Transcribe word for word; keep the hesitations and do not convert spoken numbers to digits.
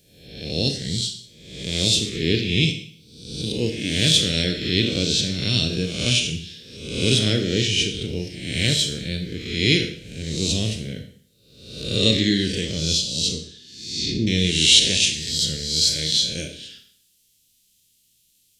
Both answer and I are created by the same God. Then question, what is my relationship to both answer and the creator? And it goes on from there. I'd love to hear your take on this and also see any of your sketching concerning this thing said.